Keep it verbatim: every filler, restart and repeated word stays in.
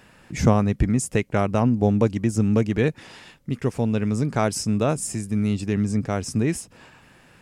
Şu an hepimiz tekrardan bomba gibi, zımba gibi mikrofonlarımızın karşısında, siz dinleyicilerimizin karşısındayız.